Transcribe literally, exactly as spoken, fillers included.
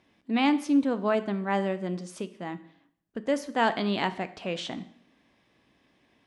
The man seemed to avoid them rather than to seek them, but this without any affectation.